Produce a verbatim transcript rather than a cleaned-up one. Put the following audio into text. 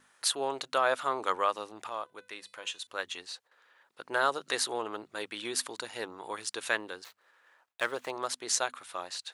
sworn to die of hunger rather than part with these precious pledges. But now that this ornament may be useful to him or his defenders, everything must be sacrificed,